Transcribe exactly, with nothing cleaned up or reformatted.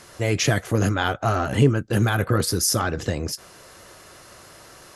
A check for the hemat- uh, hematocrosis side of things.